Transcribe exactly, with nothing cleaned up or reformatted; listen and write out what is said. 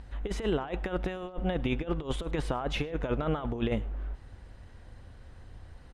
इसे लाइक करते हुए अपने दीगर दोस्तों के साथ शेयर करना ना भूलें।